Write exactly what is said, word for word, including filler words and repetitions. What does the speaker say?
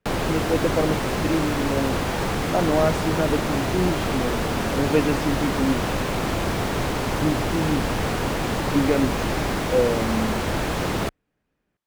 de outra forma que streaming não, ah, não há assim nada que me puxe, não, não vejo assim tipo um, um, digamos, um,